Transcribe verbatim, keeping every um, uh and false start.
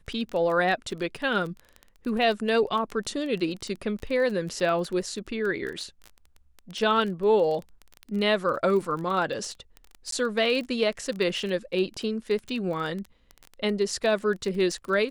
people are apt to become who have no opportunity to compare themselves with superiors. John Bull, never over-modest, surveyed the exhibition of eighteen fifty-one and discovered to his great